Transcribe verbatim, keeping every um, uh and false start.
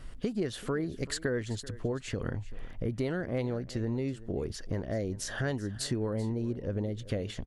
He gives free excursions to poor children, a dinner annually to the newsboys, and aids hundreds who are in need of an education.